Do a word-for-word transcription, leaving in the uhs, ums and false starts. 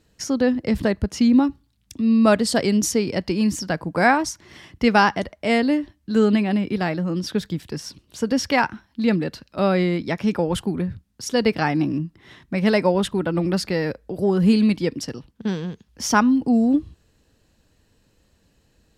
det efter et par timer, måtte så indse, at det eneste, der kunne gøres, det var, at alle ledningerne i lejligheden skulle skiftes. Så det sker lige om lidt, og øh, jeg kan ikke overskue det. Slet ikke regningen. Men jeg kan heller ikke overskue, at der er nogen, der skal rode hele mit hjem til. Mm. Samme uge